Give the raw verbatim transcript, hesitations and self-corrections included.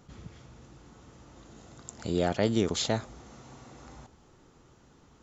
я родился